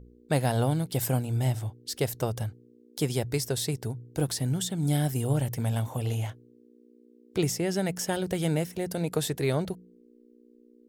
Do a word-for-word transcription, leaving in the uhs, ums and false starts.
«Μεγαλώνω και φρονιμεύω», σκεφτόταν, και η διαπίστωσή του προξενούσε μια αδιόρατη μελαγχολία. Πλησίαζαν εξάλλου τα γενέθλια των εικοσιτριών του